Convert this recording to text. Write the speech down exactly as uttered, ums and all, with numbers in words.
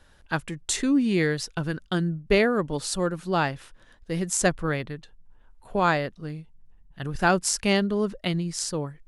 After two years of an unbearable sort of life, they had separated, quietly and without scandal of any sort.